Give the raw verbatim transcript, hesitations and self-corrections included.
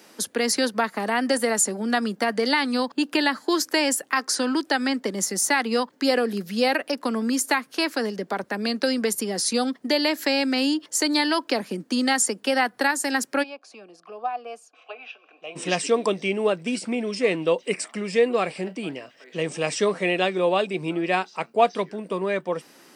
Los precios bajarán desde la segunda mitad del año y que el ajuste es absolutamente necesario. Pierre Olivier, economista jefe del Departamento de Investigación del F M I, señaló que Argentina se queda atrás en las proyecciones globales. La inflación continúa disminuyendo, excluyendo a Argentina. La inflación general global disminuirá a cuatro punto nueve por ciento.